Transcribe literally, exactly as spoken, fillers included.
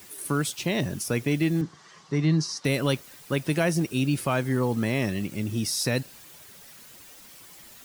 first chance. Like they didn't they didn't stand like like the guy's an eighty-five year old man and, and he said